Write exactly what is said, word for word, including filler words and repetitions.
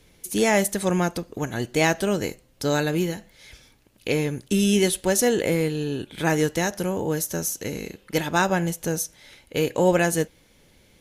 Existía este formato, bueno, el teatro de toda la vida, eh, y después el, el radioteatro o estas, eh, grababan estas eh, obras de